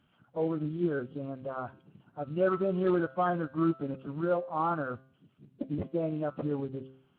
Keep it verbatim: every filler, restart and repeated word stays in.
over the years. And uh, I've never been here with a finer group, and it's a real honor to be standing up here with this